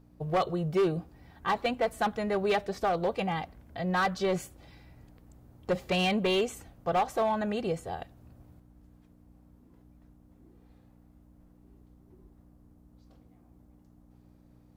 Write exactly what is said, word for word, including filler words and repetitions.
what we do. I think that's something that we have to start looking at, and not just the fan base, but also on the media side.